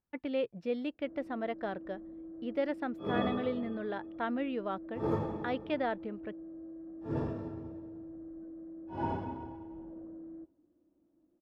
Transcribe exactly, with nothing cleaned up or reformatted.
തമിഴ്നാട്ടിലെ ജല്ലിക്കെട്ട് സമരക്കാർക്ക് ഇതര സംസ്ഥാനങ്ങളിൽ നിന്നുള്ള തമിഴ് യുവാക്കൾ ഐക്യദാർഢ്യം പ്രഖ്യാപിച്ചു.